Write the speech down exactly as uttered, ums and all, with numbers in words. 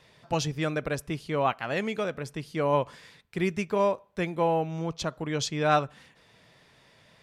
posición de prestigio académico, de prestigio crítico. Tengo mucha curiosidad